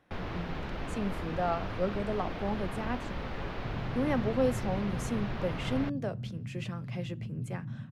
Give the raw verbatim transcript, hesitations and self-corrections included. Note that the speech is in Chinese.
幸福的、合格的老公和家庭，永远不会从女性本身的品质上开始评价，